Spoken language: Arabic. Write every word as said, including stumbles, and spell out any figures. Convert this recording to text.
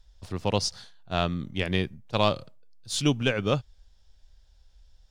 في الفرص. يعني ترى اسلوب لعبه